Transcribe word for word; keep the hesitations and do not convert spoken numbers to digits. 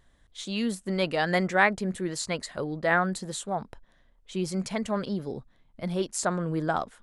She used the nigger and then dragged him through the snake's hole down to the swamp. She is intent on evil and hates someone we love.